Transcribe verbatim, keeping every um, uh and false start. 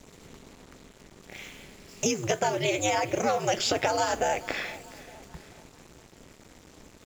Изготовление огромных шоколадок.